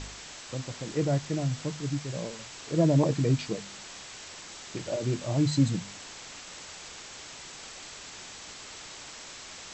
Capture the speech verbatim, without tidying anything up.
فانت خل... ابعد كده عن الفتره دي كده، اه ابعد عن وقت العيد شويه، بيبقى بيبقى هاي سيزون.